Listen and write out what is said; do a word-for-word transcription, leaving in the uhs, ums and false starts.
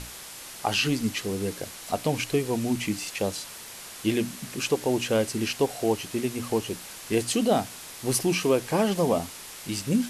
о жизни человека, о том, что его мучает сейчас, или что получается, или что хочет, или не хочет. И отсюда, выслушивая каждого из них,